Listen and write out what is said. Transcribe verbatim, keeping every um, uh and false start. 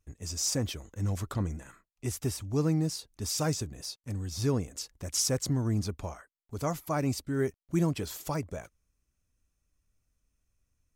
is essential in overcoming them. It's this willingness, decisiveness, and resilience that sets Marines apart. With our fighting spirit, we don't just fight battles.